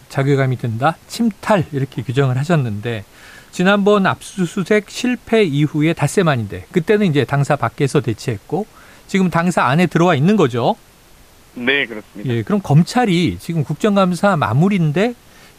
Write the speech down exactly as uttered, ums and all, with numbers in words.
자괴감이 든다, 침탈 이렇게 규정을 하셨는데 지난번 압수수색 실패 이후에 닷새 만인데 그때는 이제 당사 밖에서 대치했고 지금 당사 안에 들어와 있는 거죠? 네, 그렇습니다. 예, 그럼 검찰이 지금 국정감사 마무리인데